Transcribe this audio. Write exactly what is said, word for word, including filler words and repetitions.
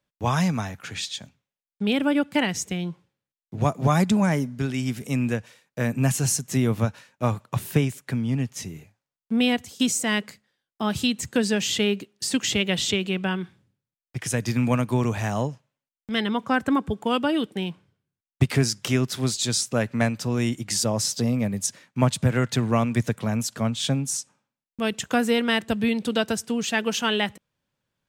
Why am I a Christian? Miért vagyok keresztény? Why, why do I believe in the uh, necessity of a, a, a faith community? Miért hiszek a hit közösség szükségességében? Because I didn't want to go to hell. Mert nem akartam a pokolba jutni. Because guilt was just like mentally exhausting and it's much better to run with a cleansed conscience. Vagy csak azért, mert a bűntudat az túlságosan lett.